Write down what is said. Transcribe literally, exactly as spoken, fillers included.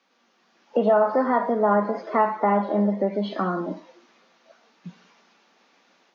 It also had the largest cap badge in the British Army.